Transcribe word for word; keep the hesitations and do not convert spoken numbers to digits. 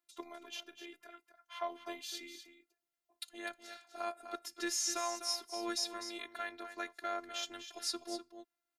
to manage the data, how they see it. Yeah, uh, but this sounds always for me a kind of like uh, Mission Impossible.